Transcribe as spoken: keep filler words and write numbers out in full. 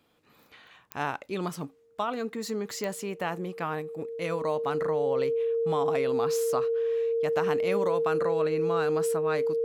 Ää, ilmassa on paljon kysymyksiä siitä, että mikä on niin kuin Euroopan rooli maailmassa. Ja tähän Euroopan rooliin maailmassa vaikuttaa